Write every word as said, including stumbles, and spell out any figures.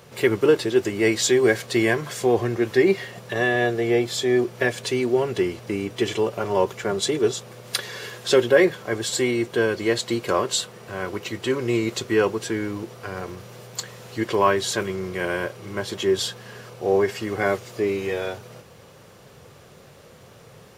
capabilities of the Yaesu F T M four hundred D and the Yaesu F T one D, the digital analog transceivers. So today I received uh, the S D cards, uh, which you do need to be able to um, utilize sending uh, messages, or if you have the uh,